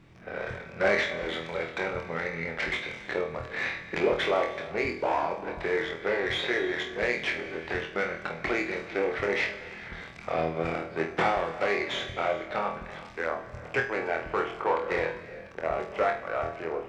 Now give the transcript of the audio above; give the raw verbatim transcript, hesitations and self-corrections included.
Uh, nationalism left in them or any interest in government. It looks like to me, Bob, that there's a very serious danger that there's been a complete infiltration of uh, the power base by the communists. Yeah, particularly in that first quarter. Yeah. Yeah, exactly. I feel it.